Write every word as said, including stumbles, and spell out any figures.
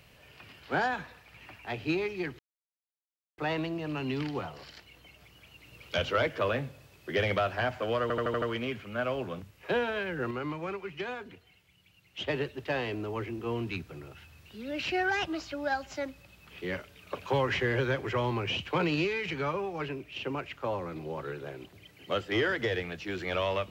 Well, I hear you're planning in a new well. That's right, Cully. We're getting about half the water we need from that old one. I remember when it was dug. Said at the time there wasn't going deep enough. You were sure right, Mister Wilson. Yeah, of course, sir. That was almost twenty years ago. Wasn't so much calling water then. Well, it's the irrigating that's using it all up